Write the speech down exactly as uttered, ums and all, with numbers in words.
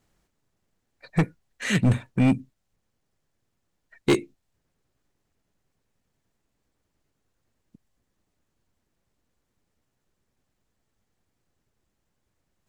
N- it,